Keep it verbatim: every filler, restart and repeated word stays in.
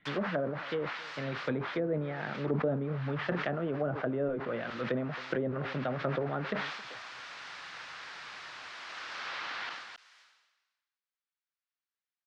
La verdad es que en el colegio tenía un grupo de amigos muy cercanos y bueno, hasta el día de hoy todavía lo tenemos, pero ya no nos juntamos tanto como antes.